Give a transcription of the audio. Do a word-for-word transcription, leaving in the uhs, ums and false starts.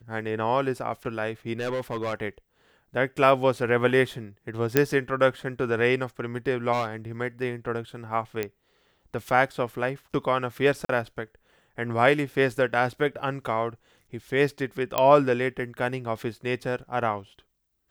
and in all his afterlife he never forgot it. That club was a revelation. It was his introduction to the reign of primitive law, and he met the introduction halfway. The facts of life took on a fiercer aspect, and while he faced that aspect uncowed, he faced it with all the latent cunning of his nature aroused.